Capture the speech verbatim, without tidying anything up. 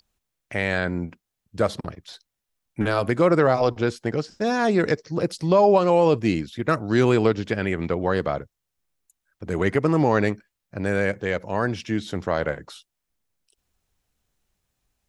and dust mites. Now they go to their allergist and they go, yeah, you're, it's, it's low on all of these. You're not really allergic to any of them. Don't worry about it. But they wake up in the morning and they, they have orange juice and fried eggs.